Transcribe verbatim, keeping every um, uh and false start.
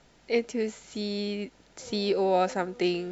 N T U C C E O or something